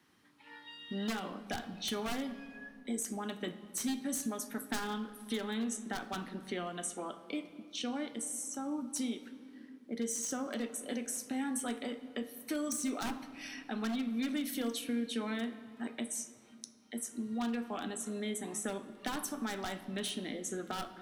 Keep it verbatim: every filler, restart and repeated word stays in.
Know that joy is one of the deepest, most profound feelings that one can feel in this world. It joy is so deep. It is so, it, ex, it expands, like it, it fills you up. And when you really feel true joy, like it's it's wonderful and it's amazing. So that's what my life mission is, is about